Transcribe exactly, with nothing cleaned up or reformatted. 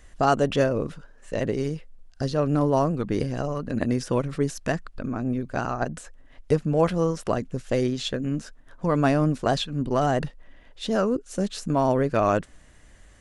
"Father Jove," said he, "I shall no longer be held in any sort of respect among you gods, if mortals like the Phaeacians, who are my own flesh and blood, show such small regard